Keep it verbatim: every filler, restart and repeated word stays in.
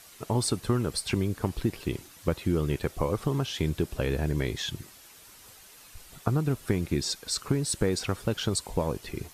Also turn off streaming completely, but you will need a powerful machine to play the animation. Another thing is screen space reflections quality.